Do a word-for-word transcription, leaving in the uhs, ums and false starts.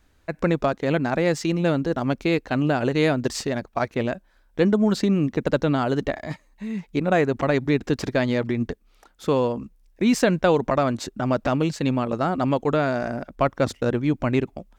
Add பண்ணி பார்க்கையில நிறைய சீனில் வந்து நமக்கே கண்ணில் அழுகையே வந்துருச்சு. எனக்கு பார்க்கையில ரெண்டு மூணு சீன் கிட்டத்தட்ட நான் அழுதுட்டேன். என்னடா இது படம் எப்படி எடுத்து வச்சுருக்காங்க அப்படின்ட்டு. ஸோ ரீசெண்டாக ஒரு படம் வந்துச்சு நம்ம தமிழ் சினிமாவில் தான், நம்ம கூட பாட்காஸ்ட்டில் ரிவ்யூ பண்ணியிருக்கோம்.